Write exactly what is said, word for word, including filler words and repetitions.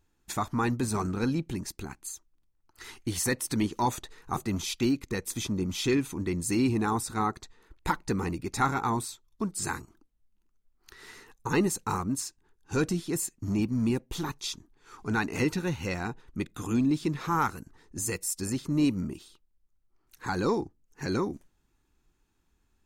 Einfach mein besonderer Lieblingsplatz. Ich setzte mich oft auf den Steg, der zwischen dem Schilf und den See hinausragt, packte meine Gitarre aus und sang. Eines Abends hörte ich es neben mir platschen, und ein älterer Herr mit grünlichen Haaren setzte sich neben mich. »Hallo, hallo.«